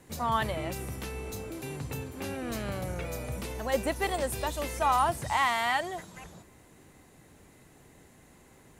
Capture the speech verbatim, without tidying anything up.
Prawness. Hmm. I'm gonna dip it in the special sauce and